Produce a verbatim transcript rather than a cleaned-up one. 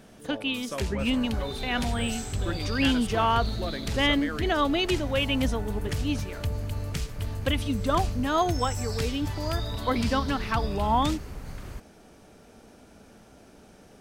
cookies, the reunion with family, or dream job, then, you know, maybe the waiting is a little bit easier. But if you don't know what you're waiting for, or you don't know how long,